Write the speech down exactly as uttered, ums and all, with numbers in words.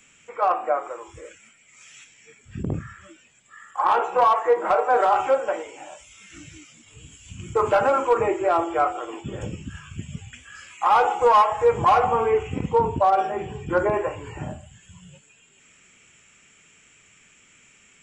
आप क्या करोगे? आज तो आपके घर में राशन नहीं है, तो टनल को लेके आप क्या करोगे? आज तो आपके माल मवेशी को पालने की जगह नहीं है,